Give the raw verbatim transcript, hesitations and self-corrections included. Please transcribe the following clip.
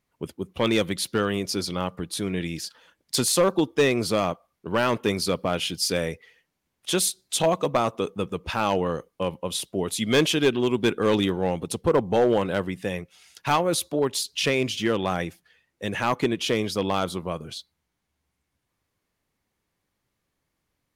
with, with plenty of experiences and opportunities. To circle things up, round things up, I should say, just talk about the, the, the power of, of sports. You mentioned it a little bit earlier on, but to put a bow on everything, how has sports changed your life, and how can it change the lives of others?